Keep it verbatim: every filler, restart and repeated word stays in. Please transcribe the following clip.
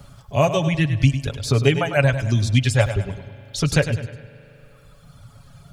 Although we didn't beat them, so they might not have to lose. We just have to win. So technically.